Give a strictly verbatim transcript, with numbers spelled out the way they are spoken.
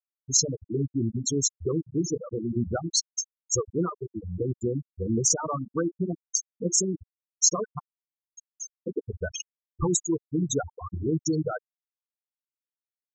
percent of LinkedIn users don't visit other leading job sites. So if you're not looking on LinkedIn, you'll miss out on great candidates. Let's say, start make a profession. Post your free job on LinkedIn dot com.